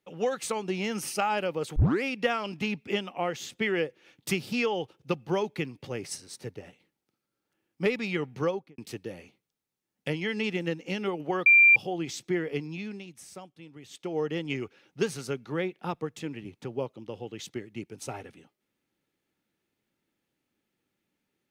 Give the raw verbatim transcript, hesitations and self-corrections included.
works on the inside of us, way down deep in our spirit, to heal the broken places today. Maybe you're broken today, and you're needing an inner work of the Holy Spirit, and you need something restored in you. This is a great opportunity to welcome the Holy Spirit deep inside of you.